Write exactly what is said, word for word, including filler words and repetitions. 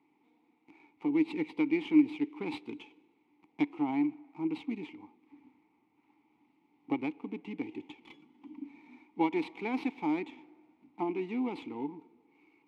for which extradition is requested, a crime under Swedish law. But that could be debated. What is classified under U S law